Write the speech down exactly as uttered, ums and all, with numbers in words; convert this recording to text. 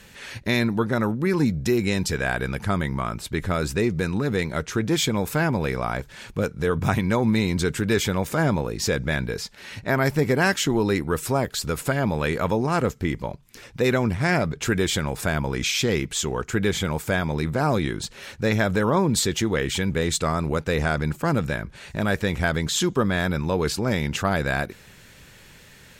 And we're going to really dig into that in the coming months because they've been living a traditional family life, but they're by no means a traditional family, said Bendis. And I think it actually reflects the family of a lot of people. They don't have traditional family shapes or traditional family values. They have their own situation based on what they have in front of them. And I think having Superman and Lois Lane try that